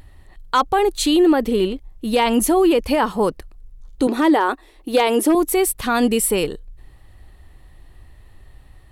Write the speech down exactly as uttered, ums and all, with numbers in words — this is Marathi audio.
आपण चीनमधील यँगझोउ येथे आहोत, तुम्हाला यँगझोउचे स्थान दिसेल.